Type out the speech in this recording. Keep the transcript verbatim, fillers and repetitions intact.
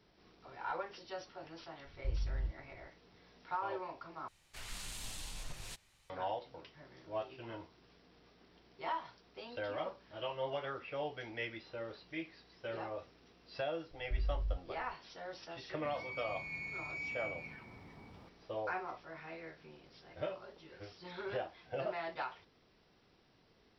Okay, I wouldn't suggest putting this on your face or in your hair. Probably oh. won't come out. An all for watching and yeah, thank Sarah. you. I don't know what her show, but maybe Sarah Speaks. Sarah yep. Says maybe something. But yeah, Sarah Says. She's coming out with a oh, channel. So I'm out for hire if you need a psychologist. Yeah. The Mad Doctor.